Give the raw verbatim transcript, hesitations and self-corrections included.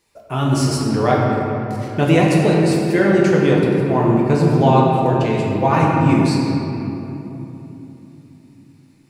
on the system directly. Now the exploit is fairly trivial to perform because of log four j's wide use